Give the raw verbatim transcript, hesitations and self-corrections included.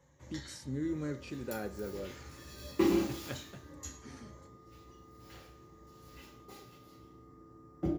Pix, mil e uma utilidades agora.